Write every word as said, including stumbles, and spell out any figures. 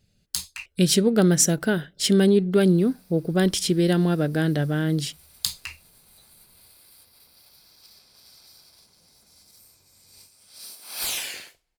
Ekibuga Masaka kimanyiddwa nnyo okuba nti kibeeramu Abaganda bangi.